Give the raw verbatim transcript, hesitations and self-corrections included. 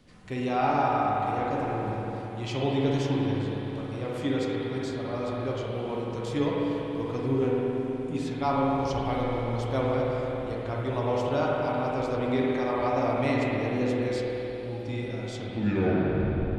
que hi ha, que hi ha a Catalunya. I això vol dir que té solidesa, perquè hi ha fires que tu veig a vegades en llocs amb molt bona intenció, però que duren i s'acaben o s'apaguen com una espelma, i en canvi la vostra ha anat esdevenint cada vegada més, i és més multisectorial.